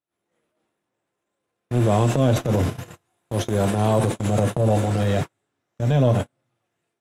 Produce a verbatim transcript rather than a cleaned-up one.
Hyvä on taistelu. Tosiaan nämä autot numero kolmonen ja, ja nelonen.